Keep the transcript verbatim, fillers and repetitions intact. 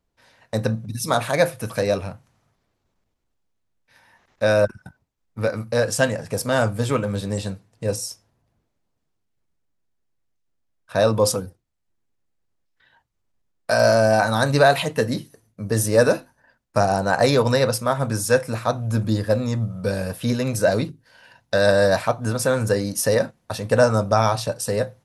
انت بتسمع الحاجه فبتتخيلها. آه ف- آه، ثانيه، كان اسمها فيجوال ايماجينيشن. يس. خيال بصري. آه انا عندي بقى الحته دي بزياده. فانا اي اغنيه بسمعها بالذات لحد بيغني بفيلينجز قوي. آه حد مثلا زي سيا، عشان كده انا بعشق سيا.